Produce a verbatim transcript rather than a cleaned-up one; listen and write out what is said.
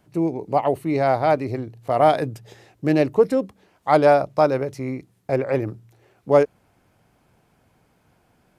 توضع فيها هذه الفرائد من الكتب على طلبة العلم.